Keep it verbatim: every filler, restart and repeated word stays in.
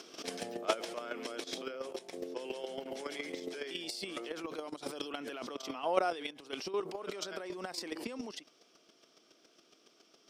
I find myself alone when each day. Y sí, es lo que vamos a hacer durante la próxima hora de Vientos del Sur, porque os he traído una selección musical.